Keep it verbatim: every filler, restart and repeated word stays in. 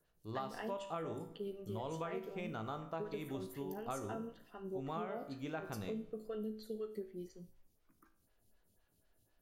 লাষ্টত আৰু নলবাৰীত সেই নানানটা সেই বস্তু আৰু কুমাৰ ইগিলা খানে